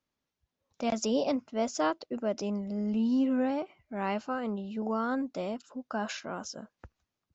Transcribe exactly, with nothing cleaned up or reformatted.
Der See entwässert über den Lyre River in die Juan de Fuca Straße.